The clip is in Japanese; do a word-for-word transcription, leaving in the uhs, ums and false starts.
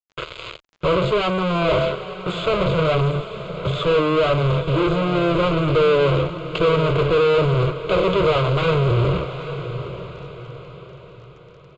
私はあのそもそもそういうあのディズニーランド系のところに行ったことがないので